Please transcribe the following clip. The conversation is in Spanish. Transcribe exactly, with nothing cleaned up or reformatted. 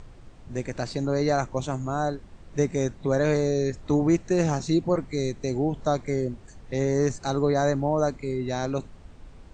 de que está haciendo ella las cosas mal, de que tú eres, tú vistes así porque te gusta, que es algo ya de moda, que ya los